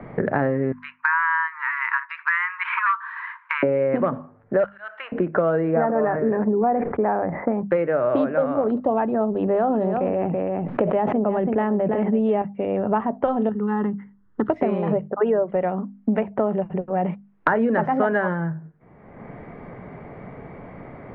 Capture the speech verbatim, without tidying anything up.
al Big Bang, al Big Ben, digo, eh, bueno, lo, lo típico, digamos. Claro, la, los lugares claves, sí. Pero sí, lo... tengo visto varios videos de que, que, que te hacen como el plan de tres días, que vas a todos los lugares. Después sí. terminas destruido, pero ves todos los lugares. Hay una Acá zona...